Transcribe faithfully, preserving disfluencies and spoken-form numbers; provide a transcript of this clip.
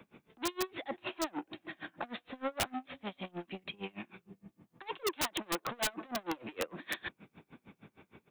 These attempts are so unfitting of you, dear. I can catch more clout than any of you.